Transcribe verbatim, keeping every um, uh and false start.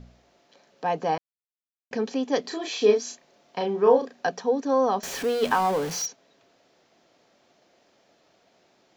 By then, I completed two shifts and rode a total of three hours.